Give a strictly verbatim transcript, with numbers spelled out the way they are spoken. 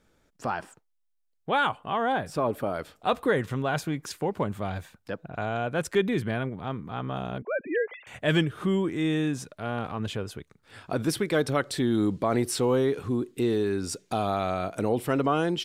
Five. Wow. All right. Solid five. Upgrade from last week's four point five. Yep. Uh, that's good news, man. I'm I'm I'm uh, glad to hear it. Evan, who is uh, on the show this week? Uh, this week I talked to Bonnie Tsoi, who is uh, an old friend of mine.